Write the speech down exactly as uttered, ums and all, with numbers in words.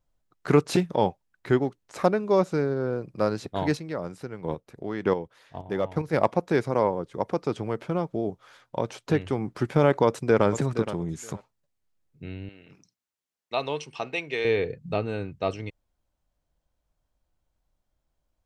그렇지? 어. 결국 사는 것은 나는 시- 크게 어, 신경 안 쓰는 것 같아. 오히려 내가 어, 평생 아파트에 살아가지고 아파트가 정말 편하고 어, 주택 음, 좀 불편할 것 같은데라는 생각도 조금 있어. 음. 난 너 좀 반대인 게 나는 나중에